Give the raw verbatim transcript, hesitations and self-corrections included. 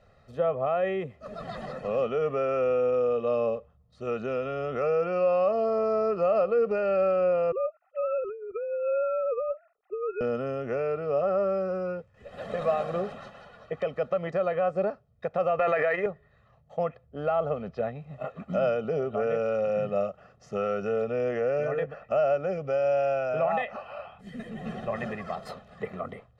जा भाई हाल बेला सजन घर हाल बेला सजन घर बांगड़ू एक कलकत्ता मीठा लगा जरा कथा ज्यादा लगाइयो होंठ लाल होने चाहिए। हाल बेला सजन घर हाल बेला लौंडे लौंडे मेरी बात सुन देख लौंडे